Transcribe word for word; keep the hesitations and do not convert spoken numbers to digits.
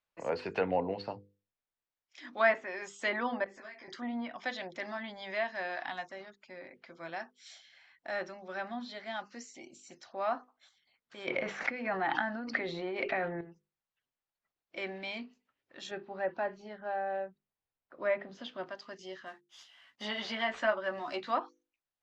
Ouais, c'est tellement long ça. Ouais, c'est c'est long, mais c'est vrai que tout l'univers. En fait, j'aime tellement l'univers euh, à l'intérieur que, que voilà. Euh, donc vraiment, je dirais un peu ces, ces trois. Et est-ce qu'il y en a un autre que j'ai euh, aimé? Je pourrais pas dire. euh, Ouais, comme ça, je pourrais pas trop dire. Je- J'irais ça vraiment. Et toi?